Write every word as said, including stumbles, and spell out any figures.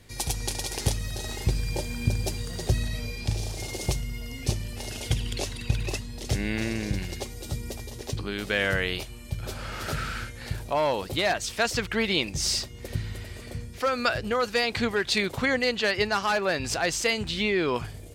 Mmm. Blueberry. Oh, yes. Festive greetings. From North Vancouver to Queer Ninja in the Highlands, I send you